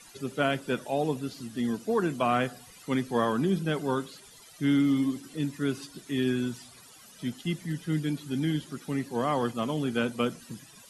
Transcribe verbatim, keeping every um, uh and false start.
the fact that all of this is being reported by twenty-four hour news networks whose interest is to keep you tuned into the news for twenty-four hours. Not only that, but